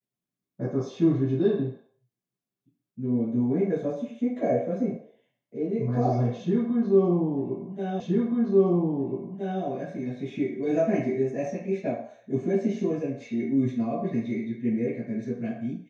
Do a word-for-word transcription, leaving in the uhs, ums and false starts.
Aí tu assistiu os vídeos dele? Do, do Whindersson, eu assisti, cara. Tipo assim, ele, Mais os claro, antigos ou... não, Antigos ou... não, assim, eu assisti, exatamente, essa é a questão. Eu fui assistir os antigos, os novos, né, de, de primeira, que apareceu pra mim,